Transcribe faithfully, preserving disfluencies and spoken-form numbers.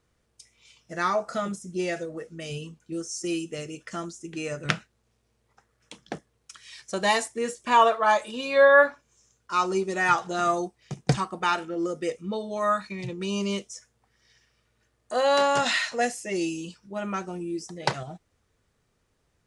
It all comes together with me. You'll see that it comes together. So that's this palette right here. I'll leave it out though. Talk about it a little bit more here in a minute. Uh, let's see. What am I going to use now?